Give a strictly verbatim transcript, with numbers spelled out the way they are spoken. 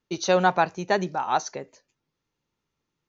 C'è una partita di basket.